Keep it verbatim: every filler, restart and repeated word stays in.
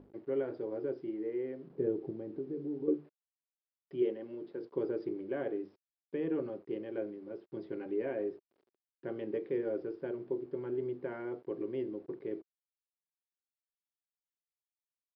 Por ejemplo, las hojas así de, de documentos de Google tienen muchas cosas similares, pero no tiene las mismas funcionalidades. También de que vas a estar un poquito más limitada por lo mismo, porque